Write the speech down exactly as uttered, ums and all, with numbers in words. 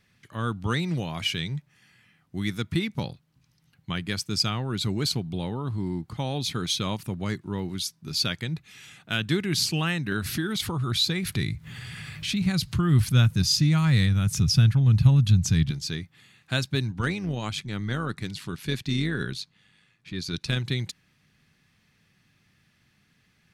are brainwashing we the people. My guest this hour is a whistleblower who calls herself the White Rose the Second. Uh, due to slander, fears for her safety. She has proof that the C I A, that's the Central Intelligence Agency, has been brainwashing Americans for fifty years. She is attempting to